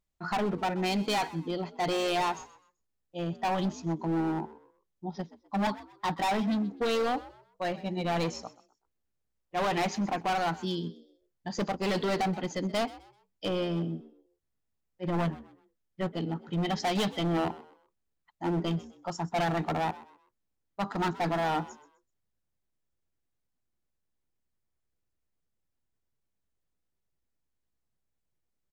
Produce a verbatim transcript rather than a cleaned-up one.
trabajar grupalmente, a cumplir las tareas. Eh, está buenísimo como, como, se, como a través de un juego puedes generar eso. Pero bueno, es un recuerdo así, no sé por qué lo tuve tan presente, eh, pero bueno, creo que en los primeros años tengo bastantes cosas para recordar. ¿Vos qué más te acordabas?